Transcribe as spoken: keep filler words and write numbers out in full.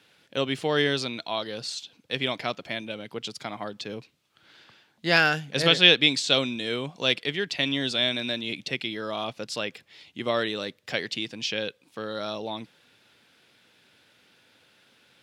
It'll be four years in August, if you don't count the pandemic, which is kind of hard to. Yeah. Especially it, it being so new. Like, if you're ten years in and then you take a year off, that's like, you've already, like, cut your teeth and shit for a long